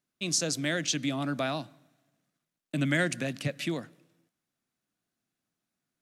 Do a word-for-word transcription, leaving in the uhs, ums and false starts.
says marriage should be honored by all, and the marriage bed kept pure.